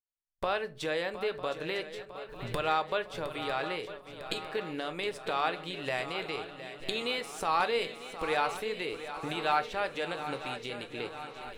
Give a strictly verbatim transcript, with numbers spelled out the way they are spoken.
पर जयन दे बदले च बराबर छवि आह्‌ले इक नमें स्टार गी लैने दे इ'नें सारे प्रयासें दे निराशाजनक नतीजे निकले।